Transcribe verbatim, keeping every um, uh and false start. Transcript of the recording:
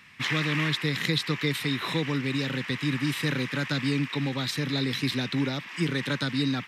Suado no, este gesto que Feijóo volvería a repetir, dice, retrata bien cómo va a ser la legislatura y retrata bien la